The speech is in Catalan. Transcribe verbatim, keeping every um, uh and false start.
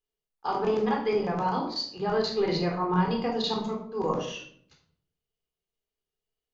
Al veïnat de Llegavals hi ha l'església romànica de Sant Fructuós.